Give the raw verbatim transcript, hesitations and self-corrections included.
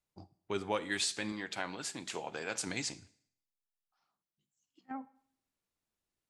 with what you're spending your time listening to all day. That's amazing. You know,